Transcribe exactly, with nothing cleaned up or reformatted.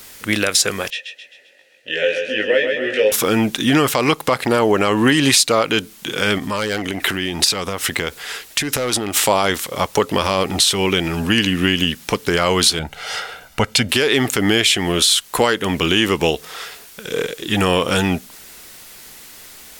we love so much. Yes, you're right, Rudolf. And, you know, if I look back now, when I really started uh, my angling career in South Africa, two thousand five, I put my heart and soul in and really, really put the hours in. But to get information was quite unbelievable, uh, you know, and